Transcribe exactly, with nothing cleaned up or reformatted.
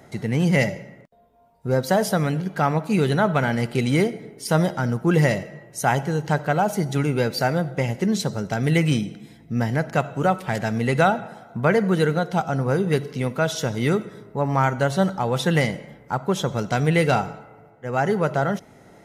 उचित नहीं है। व्यवसाय संबंधित कामों की योजना बनाने के लिए समय अनुकूल है। साहित्य तथा कला से जुड़ी व्यवसाय में बेहतरीन सफलता मिलेगी। मेहनत का पूरा फायदा मिलेगा। बड़े बुजुर्गों तथा अनुभवी व्यक्तियों का सहयोग व मार्गदर्शन अवश्य लें, आपको सफलता मिलेगा। पारिवारिक वातावरण